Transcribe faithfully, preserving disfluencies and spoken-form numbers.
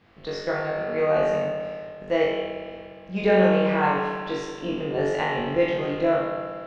just growing up and realizing that you don't only have just even as an individual, you don't